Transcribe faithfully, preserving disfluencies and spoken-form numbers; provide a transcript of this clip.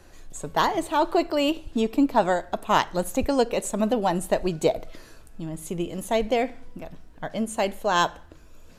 So that is how quickly you can cover a pot. Let's take a look at some of the ones that we did. You want to see the inside there? We got our inside flap.